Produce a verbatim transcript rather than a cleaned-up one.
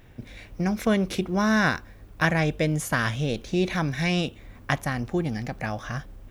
น้องเฟิร์นคิดว่าอะไรเป็นสาเหตุที่ทำให้อาจารย์พูดอย่างนั้นกับเราคะ